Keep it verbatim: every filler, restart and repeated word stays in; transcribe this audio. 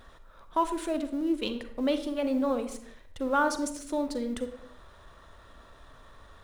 half afraid of moving or making any noise to rouse Mister Thornton into